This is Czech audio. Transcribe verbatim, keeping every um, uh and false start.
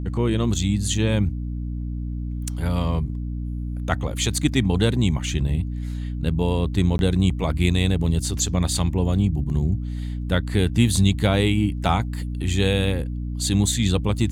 jako jenom říct, že uh, takhle, všechny ty moderní mašiny, nebo ty moderní pluginy, nebo něco třeba na samplovaní bubnů, tak ty vznikají tak, že si musíš zaplatit